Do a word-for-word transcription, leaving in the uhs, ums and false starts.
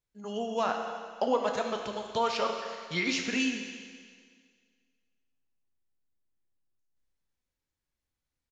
إنه هو أول ما تم ال تمنتاشر يعيش فري.